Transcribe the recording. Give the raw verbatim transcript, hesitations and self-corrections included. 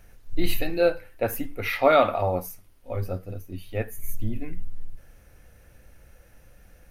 „Ich finde, das sieht bescheuert aus“, äußerte sich jetzt Steven.